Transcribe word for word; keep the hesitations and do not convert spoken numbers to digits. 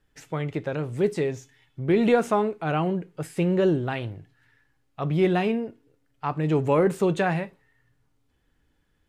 इस पॉइंट की तरफ, which is build your song around a single line. अब ये लाइन आपने जो वर्ड सोचा है